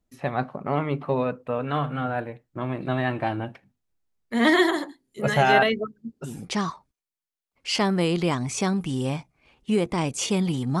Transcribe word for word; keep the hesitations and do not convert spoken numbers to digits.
sistema económico, todo. No, no, dale, no me, no me dan ganas. O No, yo era sea, igual. s-比照，山为两相别，月带千里